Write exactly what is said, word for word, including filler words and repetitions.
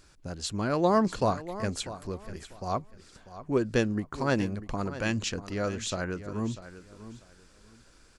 That is my alarm clock, answered Flippity-Flop, who had been reclining upon a bench at the other side of the room.